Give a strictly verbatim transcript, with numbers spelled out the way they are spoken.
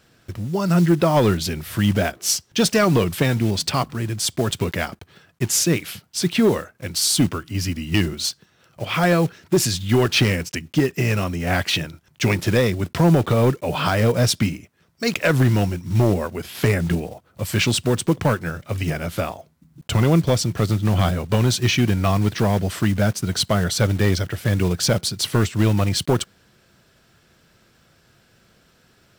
with one hundred dollars in free bets. Just download FanDuel's top-rated sportsbook app. It's safe, secure, and super easy to use. Ohio, this is your chance to get in on the action. Join today with promo code Ohio S B. Make every moment more with FanDuel, official sportsbook partner of the N F L. twenty-one plus and present in Ohio. Bonus issued in non-withdrawable free bets that expire seven days after FanDuel accepts its first real money sports.